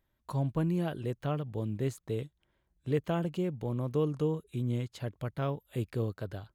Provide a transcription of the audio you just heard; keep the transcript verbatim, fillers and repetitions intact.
ᱠᱳᱢᱯᱟᱱᱤᱭᱟᱜ ᱞᱮᱛᱟᱲ ᱵᱚᱱᱫᱮᱡ ᱛᱮ ᱞᱮᱛᱟᱲᱜᱮ ᱵᱚᱱᱚᱫᱚᱞ ᱫᱚ ᱤᱧᱮ ᱪᱷᱟᱴᱯᱟᱴᱟᱣ ᱟᱹᱭᱠᱟᱹᱣ ᱟᱠᱟᱫᱟ ᱾